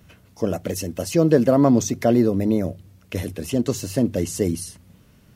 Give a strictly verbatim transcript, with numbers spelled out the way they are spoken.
Con la presentación del drama musical idomeneo, que es el trescientos sesenta y seis,